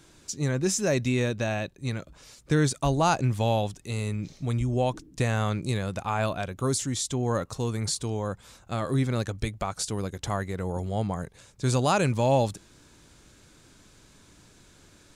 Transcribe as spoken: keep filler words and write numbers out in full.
You know, this is the idea that, you know, there's a lot involved in when you walk down, you know, the aisle at a grocery store, a clothing store, uh, or even like a big box store like a Target or a Walmart. There's a lot involved